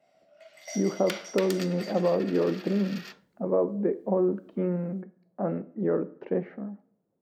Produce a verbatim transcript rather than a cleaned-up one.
You have told me about your dreams, about the old king and your treasure.